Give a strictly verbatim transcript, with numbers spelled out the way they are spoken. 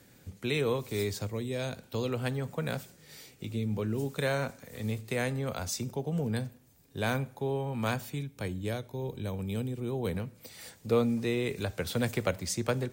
empleo que desarrolla todos los años CONAF y que involucra en este año a cinco comunas, Lanco, Mafil, Paillaco, La Unión y Río Bueno, donde las personas que participan del